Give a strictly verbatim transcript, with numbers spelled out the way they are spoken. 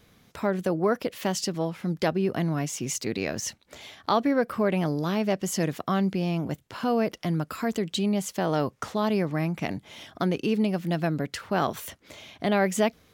part of the Work It Festival from W N Y C Studios. I'll be recording a live episode of On Being with poet and MacArthur Genius Fellow Claudia Rankine on the evening of November twelfth. And our exec